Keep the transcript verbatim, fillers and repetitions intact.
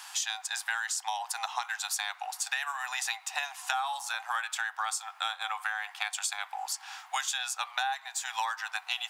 is very small. It's in the hundreds of samples. Today we're releasing ten thousand hereditary breast and, uh, and ovarian cancer samples, which is a magnitude larger than anything